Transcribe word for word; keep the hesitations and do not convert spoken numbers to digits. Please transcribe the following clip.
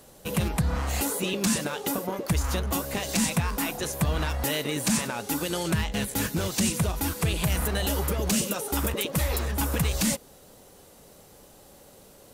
C minor, if I want Christian or Kurt Geiger, I just phone up the designer, doing all nighters, no days off, grey hairs and a little bit of weight loss. Up a dick, up a dick.